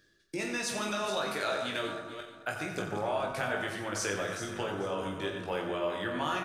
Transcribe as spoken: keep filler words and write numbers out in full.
In this one, though, like, uh, you know, I think the broad kind of, if you want to say, like, who played well, who didn't play well, your mind